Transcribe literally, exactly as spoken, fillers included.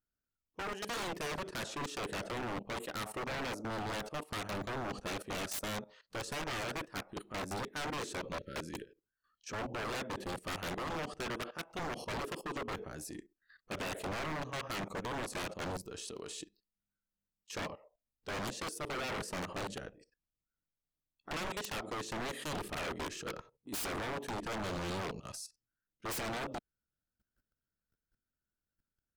با وجود اینترنت و تشکیل شرکت‌های نوپا که افرادان از ملیت‌ها فرهنگ‌های مختلفی هستند، داشتن روند تطبیق پذیری امر ارشاد ناپذیره. شما باید بتونید فرهنگ‌های مختلف و حتی مخالف خود را بپذیرید و در کنار آنها همکاری مساعدت‌آمیز داشته باشید. چهار. دانش استفاده از رسانه‌های جدید. الان دیگه شبکه‌های اجتماعی خیلی فراگیر شدن. اینستاگرام و توییتر نمونه اوناست. رسانه‌ها